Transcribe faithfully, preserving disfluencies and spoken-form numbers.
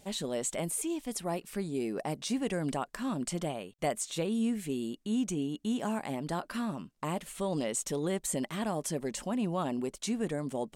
specialist and see if it's right for you at Juvederm dot com today. That's J U V E D E R M dot com. Add fullness to lips in adults over twenty-one with Juvederm Volbulin